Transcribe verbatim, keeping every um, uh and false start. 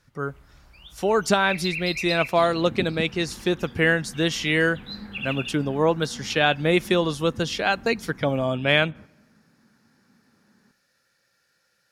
Four times he's made to the N F R, looking to make his fifth appearance this year. Number two in the world, Mister Shad Mayfield is with us. Shad, thanks for coming on, man.